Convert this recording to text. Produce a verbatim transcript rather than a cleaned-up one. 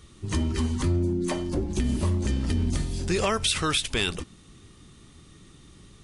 The Arps Hurst Band